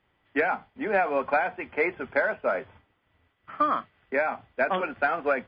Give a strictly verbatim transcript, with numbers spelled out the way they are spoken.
Yeah, you have a classic case of parasites. Huh. Yeah, that's oh. what it sounds like